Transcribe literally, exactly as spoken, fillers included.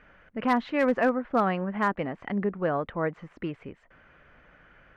The cashier was overflowing with happiness and goodwill towards his species.